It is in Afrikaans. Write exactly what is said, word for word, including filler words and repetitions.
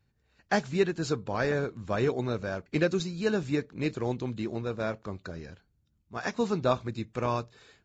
Ek weet dit is 'n baie wye onderwerp en dat ons die hele week net rondom die onderwerp kan kuier. Maar ek wil vandag met u praat